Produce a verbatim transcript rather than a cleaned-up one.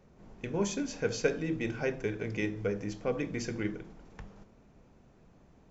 Emotions have sadly been heightened again by this public disagreement.